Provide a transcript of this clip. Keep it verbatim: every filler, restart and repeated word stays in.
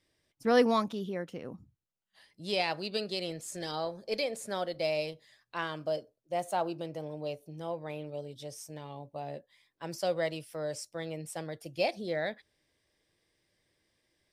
It's really wonky here too. Yeah, we've been getting snow. It didn't snow today, um, but that's all we've been dealing with. No rain, really, just snow. But I'm so ready for spring and summer to get here.